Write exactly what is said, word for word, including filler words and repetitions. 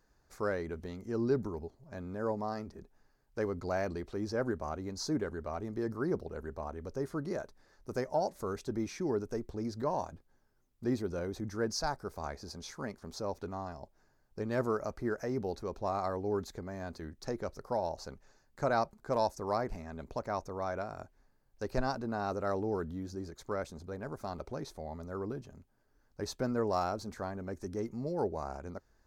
afraid of being illiberal and narrow-minded. They would gladly please everybody and suit everybody and be agreeable to everybody, but they forget that they ought first to be sure that they please God. These are those who dread sacrifices and shrink from self-denial. They never appear able to apply our Lord's command to take up the cross and cut out, cut off the right hand and pluck out the right eye. They cannot deny that our Lord used these expressions, but they never find a place for them in their religion. They spend their lives in trying to make the gate more wide and the